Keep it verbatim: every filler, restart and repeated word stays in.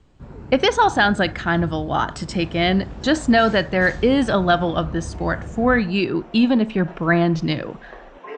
If this all sounds like kind of a lot to take in, just know that there is a level of this sport for you, even if you're brand new.